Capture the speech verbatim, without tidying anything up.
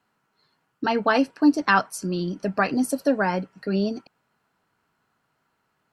My wife pointed out to me the brightness of the red, green,